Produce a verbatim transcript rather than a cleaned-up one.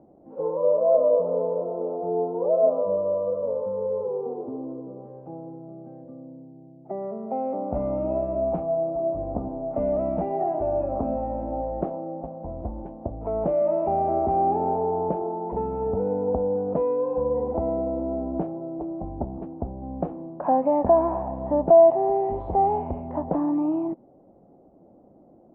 影が滑る